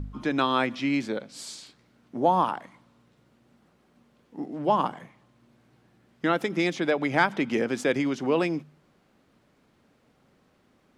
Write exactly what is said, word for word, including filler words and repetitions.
deny Jesus. Why? Why? You know, I think the answer that we have to give is that he was willing